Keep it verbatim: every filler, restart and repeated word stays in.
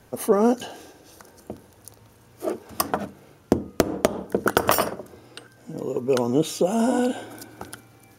the front. A little bit on this side.